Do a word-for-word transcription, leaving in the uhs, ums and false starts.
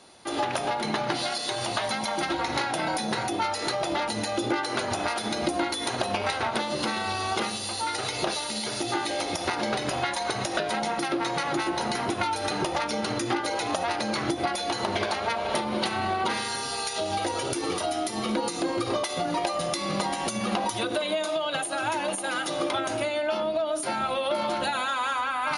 Yo te llevo la salsa pa' que lo goza ahora.